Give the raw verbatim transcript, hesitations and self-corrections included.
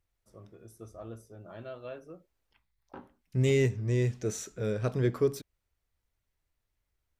Und ist das alles in einer Reise? Nee, nee, das äh, hatten wir kurz